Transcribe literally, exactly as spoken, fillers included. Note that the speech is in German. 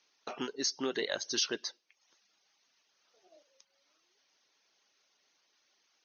ist nur der erste Schritt.